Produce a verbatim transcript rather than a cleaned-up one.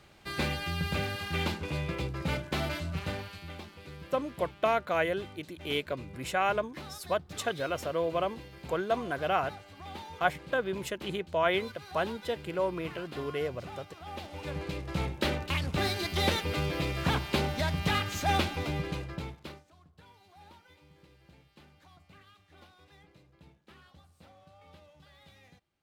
इत्थं कोट्टाकायल् इति एकं विशालं स्वच्छजलसरोवरं कोल्लं नगरात् अष्टविंशतिः पायिण्ट् पञ्च किलोमीटर् दूरे वर्तते।